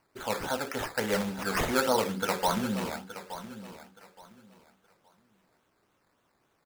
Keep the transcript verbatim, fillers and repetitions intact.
forçada castellanització de l'antroponímia.